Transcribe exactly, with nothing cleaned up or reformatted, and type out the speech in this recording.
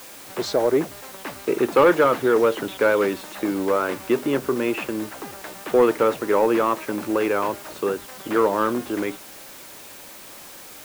facility. It's our job here at Western Skyways to uh, get the information for the customer, get all the options laid out so that you're armed to make